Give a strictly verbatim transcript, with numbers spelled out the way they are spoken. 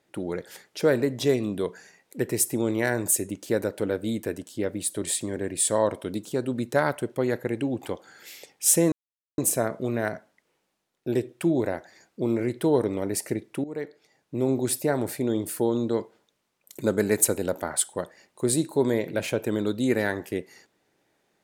cioè leggendo le testimonianze di chi ha dato la vita, di chi ha visto il Signore risorto, di chi ha dubitato e poi ha creduto, senza una lettura, un ritorno alle scritture, non gustiamo fino in fondo la bellezza della Pasqua, così come, lasciatemelo dire, anche